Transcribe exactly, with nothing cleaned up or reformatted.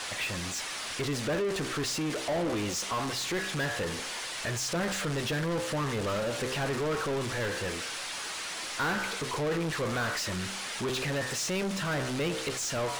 actions, it is better to proceed always on the strict method, and start from the general formula of the categorical imperative. Act according to a maxim which can at the same time make itself